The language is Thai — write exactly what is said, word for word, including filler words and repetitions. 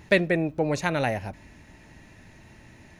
เป็นเป็นโปรโมชั่นอะไรอะครับ